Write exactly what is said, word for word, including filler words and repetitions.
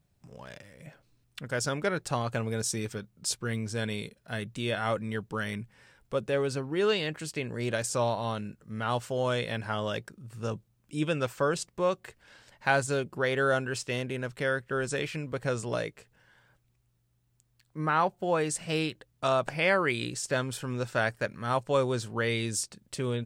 way. Okay, so I'm going to talk and I'm going to see if it springs any idea out in your brain. But there was a really interesting read I saw on Malfoy and how like the even the first book has a greater understanding of characterization because like Malfoy's hate of Harry stems from the fact that Malfoy was raised to